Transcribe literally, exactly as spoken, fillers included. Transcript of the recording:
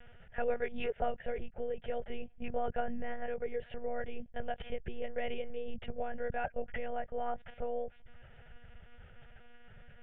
However, you folks are equally guilty. You've all gone mad over your sorority and left Hippie and Reddy and me to wander about Oakdale like lost souls.